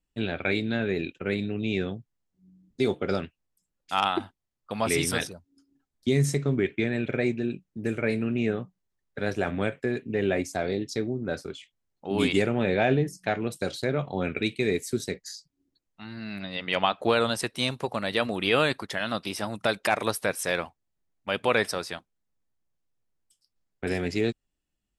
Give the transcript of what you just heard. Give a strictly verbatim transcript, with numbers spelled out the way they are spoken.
en la reina del Reino Unido. Digo, perdón, Ah, ¿cómo así, leí mal. socio? ¿Quién se convirtió en el rey del, del Reino Unido tras la muerte de la Isabel segunda, socio? Uy, ¿Guillermo de Gales, Carlos tercero o Enrique de Sussex? mm, yo me acuerdo en ese tiempo cuando ella murió, escuché la noticia junto al Carlos tercero. Voy por el socio. Pues déjeme decir